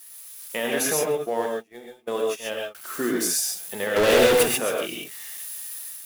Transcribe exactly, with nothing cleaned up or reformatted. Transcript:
Anderson was born Junior Millichamp Cruz in Atlanta, Kentucky.